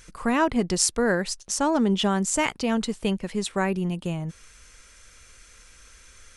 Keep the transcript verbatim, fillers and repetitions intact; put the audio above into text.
The crowd had dispersed. Solomon John sat down to think of his writing again.